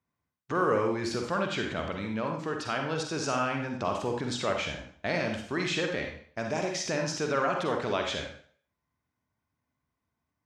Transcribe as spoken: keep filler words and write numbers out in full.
Burrow is a furniture company known for timeless design and thoughtful construction, and free shipping, and that extends to their outdoor collection.